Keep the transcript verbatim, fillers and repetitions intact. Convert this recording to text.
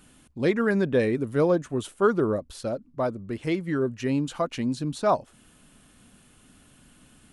Later in the day, the village was further upset by the behavior of James Hutchings himself.